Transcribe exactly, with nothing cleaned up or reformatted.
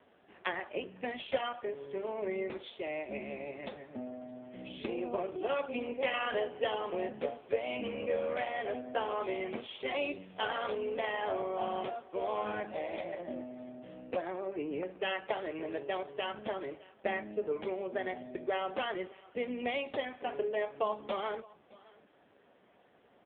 I ate the sharpest tool in the shed. She was looking kind of dumb with a finger and a thumb in the shape of an L on her forehead. Well, the years start coming and they don't stop coming. Back to the rules and hit the ground running. Didn't make sense not to live for fun.